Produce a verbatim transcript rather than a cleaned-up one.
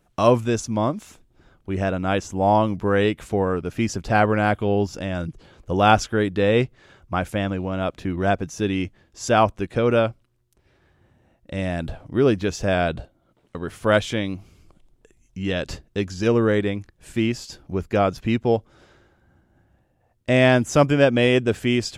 of this month. We had a nice long break for the Feast of Tabernacles and the last great day. My family went up to Rapid City, South Dakota, and really just had a refreshing yet exhilarating feast with God's people. And something that made the feast